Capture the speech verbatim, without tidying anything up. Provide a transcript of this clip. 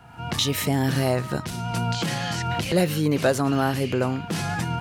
J'ai fait un rêve. La vie n'est pas en noir et blanc.